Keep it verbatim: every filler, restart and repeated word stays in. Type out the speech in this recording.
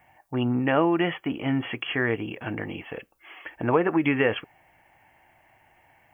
we notice the insecurity underneath it. And the way that we do this,